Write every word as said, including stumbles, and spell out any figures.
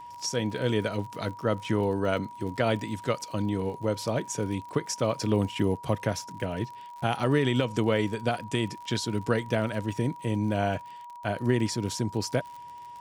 saying earlier that I, I grabbed your um, your guide that you've got on your website, so the Quick Start to Launch Your Podcast guide. Uh, I really love the way that that did just sort of break down everything in uh, uh, really sort of simple steps.